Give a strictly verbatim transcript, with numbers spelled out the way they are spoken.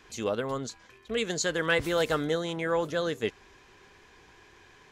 two other ones. Somebody even said there might be like a million-year-old jellyfish.